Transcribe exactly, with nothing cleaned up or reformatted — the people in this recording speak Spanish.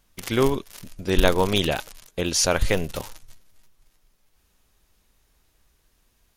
El club de La Gomila, el Sargento.